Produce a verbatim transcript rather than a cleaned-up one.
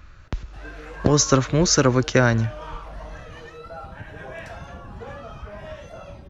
остров мусора в океане